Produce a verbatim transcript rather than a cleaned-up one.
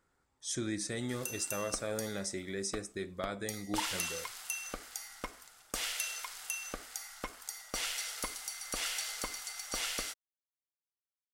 Su diseño está basado en las iglesias de Baden-Württemberg.